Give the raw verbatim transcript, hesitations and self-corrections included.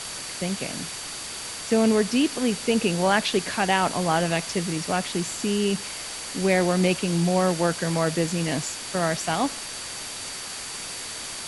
thinking. So when we're deeply thinking, we'll actually cut out a lot of activities. We'll actually see where we're making more work or more busyness for ourselves.